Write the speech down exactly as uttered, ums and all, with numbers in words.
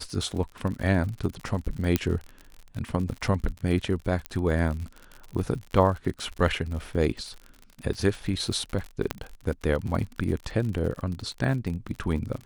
this look from Anne to the trumpet major, and from the trumpet major back to Anne, with a dark expression of face, as if he suspected that there might be a tender understanding between them.